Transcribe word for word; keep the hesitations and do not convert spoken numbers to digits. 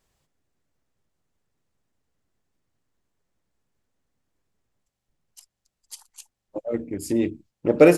Claro que sí. Me parece